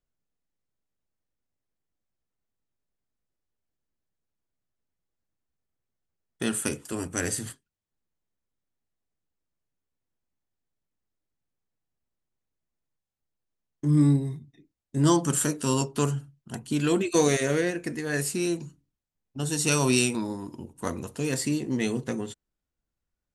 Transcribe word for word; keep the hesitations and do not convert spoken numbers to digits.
Perfecto, me parece. Mm, no, perfecto, doctor. Aquí lo único que, a ver, ¿qué te iba a decir? No sé si hago bien. Cuando estoy así, me gusta consultar.